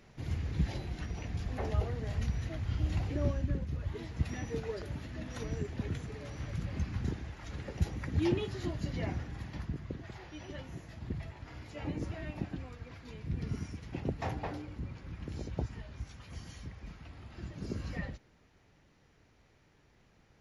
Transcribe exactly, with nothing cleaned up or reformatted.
No, I know, but it never worked. You need to talk to Jen. Because Jen is getting annoyed with me because she says, because it's Jen.